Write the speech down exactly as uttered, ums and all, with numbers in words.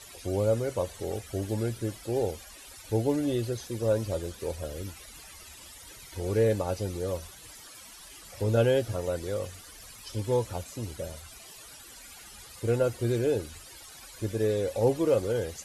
구원함을 받고 복음을 듣고 복음을 위해서 수고한 자들 또한 돌에 맞으며 고난을 당하며 죽어갔습니다. 그러나 그들은 그들의 억울함을